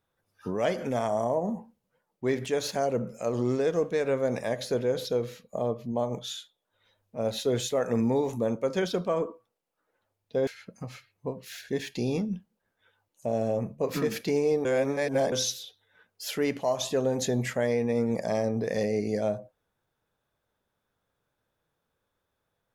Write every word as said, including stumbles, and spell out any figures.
Right now, we've just had a, a little bit of an exodus of, of monks. Uh, so there's starting a movement, but there's about there's about fifteen, um, about fifteen, mm. and then there's three postulants in training and a uh,